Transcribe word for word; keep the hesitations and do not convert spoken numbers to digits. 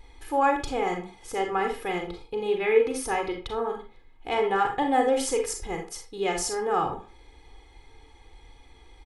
"Four ten," said my friend in a very decided tone, "and not another sixpence, yes or no."